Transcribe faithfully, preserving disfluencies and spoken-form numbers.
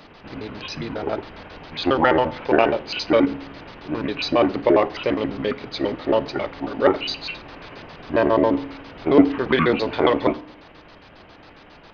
You need to see that. Surround planets then when it's not the box, then will make its own contact with the rest. Now, look for videos on how to